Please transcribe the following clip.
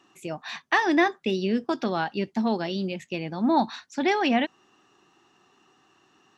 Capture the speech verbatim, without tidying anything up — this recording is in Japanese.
ですよ。合うなっていうことは言った方がいいんですけれども、それをやる